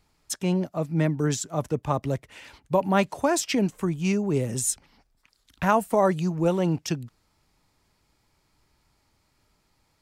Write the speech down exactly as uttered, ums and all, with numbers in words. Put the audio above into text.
asking of members of the public. But my question for you is, how far are you willing to